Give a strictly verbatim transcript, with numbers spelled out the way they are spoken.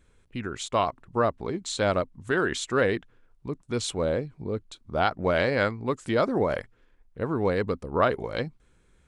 Peter stopped abruptly, sat up very straight, looked this way, looked that way, and looked the other way, every way but the right way.